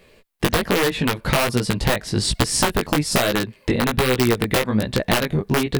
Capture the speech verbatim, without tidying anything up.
The Declaration of Causes in Texas specifically cited the inability of the government to adequately